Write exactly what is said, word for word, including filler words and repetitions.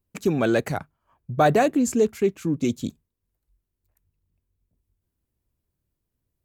mulkin mallaka, Badagry Slave Trade Route yake.